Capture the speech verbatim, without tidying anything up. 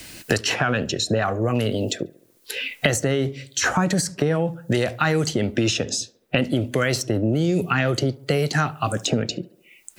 the challenges they are running into as they try to scale their IoT ambitions and embrace the new IoT data opportunity